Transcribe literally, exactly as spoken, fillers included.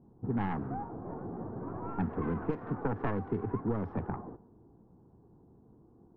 demand, and to reject its authority if it were set up.